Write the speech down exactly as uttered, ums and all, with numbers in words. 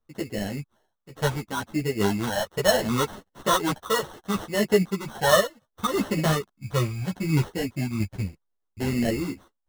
again, because it got you to where you're at today. And let's start with Chris. Just welcome to the show. Tell us about the Look at Your Thinking routine. Being naive.